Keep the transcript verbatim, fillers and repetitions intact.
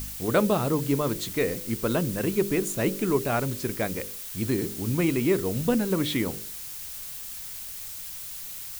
உடம்ப ஆரோக்கியமா வச்சுக்க இப்பெல்லாம் நிறைய பேர் சைக்கிள் ஓட்ட ஆரம்பிச்சிருக்காங்க. இது உண்மையிலேயே ரொம்ப நல்ல விஷயம்.